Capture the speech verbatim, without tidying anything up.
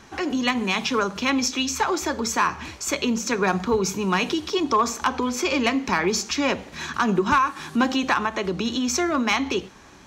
ang ilang natural chemistry sa usag-usa sa Instagram post ni Mikey Quintos atul sa ilang Paris trip. Ang duha makita matagabi sa romantic